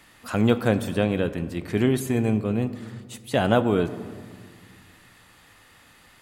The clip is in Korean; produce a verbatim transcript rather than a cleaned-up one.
강력한 주장이라든지 글을 쓰는 거는 쉽지 않아 보였